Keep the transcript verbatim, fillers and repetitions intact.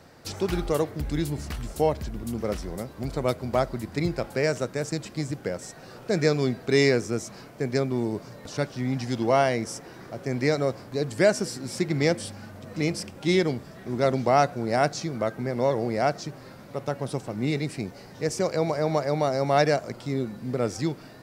De todo o litoral com turismo forte no Brasil, né? Vamos trabalhar com barco de trinta pés até cento e quinze pés, atendendo empresas, atendendo charters individuais, atendendo diversos segmentos de clientes que queiram alugar um barco, um iate, um barco menor ou um iate, para estar com a sua família, enfim. Essa é uma, é uma, é uma, é uma área que no Brasil